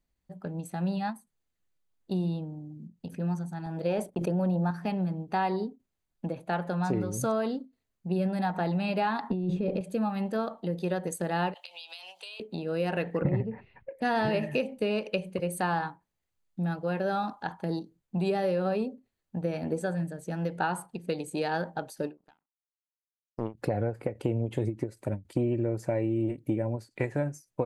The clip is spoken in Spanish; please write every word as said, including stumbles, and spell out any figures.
con mis amigas y, y fuimos a San Andrés y tengo una imagen mental de estar tomando Sí. sol, viendo una palmera y dije, este momento lo quiero atesorar en mi mente y voy a recurrir cada vez que esté estresada. Me acuerdo hasta el día de hoy de, de esa sensación de paz y felicidad absoluta. Mm, Claro, es que aquí hay muchos sitios tranquilos, hay, digamos, esas,